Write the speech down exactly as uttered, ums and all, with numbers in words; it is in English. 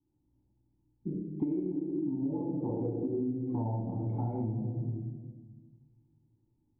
It dates most probably from a time